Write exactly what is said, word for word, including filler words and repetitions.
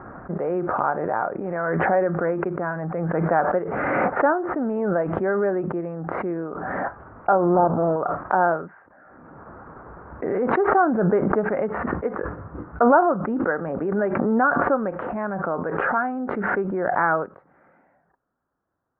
they plotted out, you know, or try to break it down and things like that. But it sounds to me like you're really getting to a level of, it just sounds a bit different. It's it's a level deeper, maybe, like not so mechanical, but trying to figure out